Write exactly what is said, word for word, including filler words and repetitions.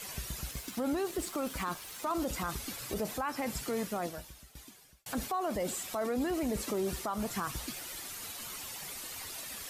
Remove the screw cap from the tap with a flathead screwdriver and follow this by removing the screw from the tap.